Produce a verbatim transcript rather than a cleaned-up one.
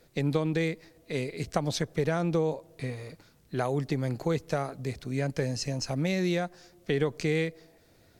en donde eh, estamos esperando eh, la última encuesta de estudiantes de enseñanza media, pero que